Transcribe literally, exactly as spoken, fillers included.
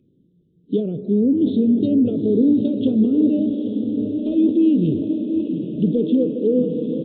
Iar acum suntem la porunca cea mare a iubirii. După ce o